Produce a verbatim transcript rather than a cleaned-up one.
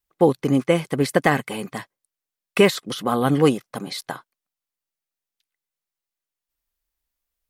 Putinin tehtävistä tärkeintä, keskusvallan lujittamista.